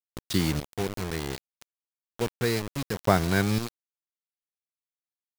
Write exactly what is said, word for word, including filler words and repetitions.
จีนโพนทะเลบทเพลงที่จะฟังนั้น